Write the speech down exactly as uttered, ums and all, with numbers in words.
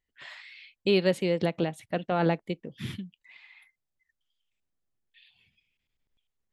y recibes la clase con toda la actitud.